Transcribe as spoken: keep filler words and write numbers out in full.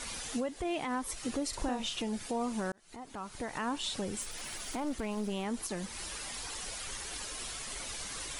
Would they ask this question for her at Doctor Ashley's and bring the answer?